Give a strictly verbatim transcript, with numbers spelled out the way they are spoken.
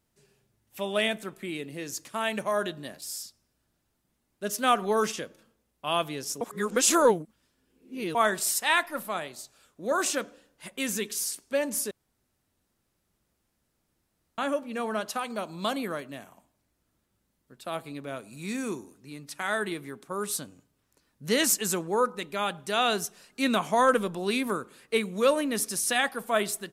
philanthropy and his kind-heartedness. That's not worship, obviously. It requires sacrifice. Worship is expensive. I hope you know we're not talking about money right now. We're talking about you, the entirety of your person. This is a work that God does in the heart of a believer, a willingness to sacrifice the